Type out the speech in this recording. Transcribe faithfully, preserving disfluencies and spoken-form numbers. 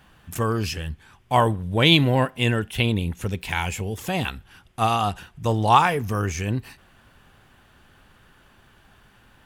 version are way more entertaining for the casual fan. Uh, the live version